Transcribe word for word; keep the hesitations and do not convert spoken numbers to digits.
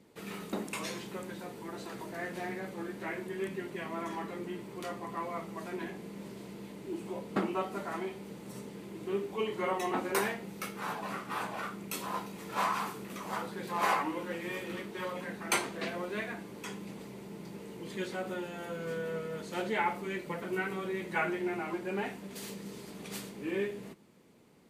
और इसको के साथ थोड़ा सा पकाया जाएगा थोड़ी टाइम के लिए, क्योंकि हमारा मटन भी पूरा पका हुआ मटन है, उसको अंदर तक हमें बिल्कुल गर्म होना देना है। उसके साथ हम लोग का ये एक टेबल का खाना तैयार हो जाएगा। उसके साथ सर जी आपको एक बटर नान और एक गार्लिक नान हमें देना है। ये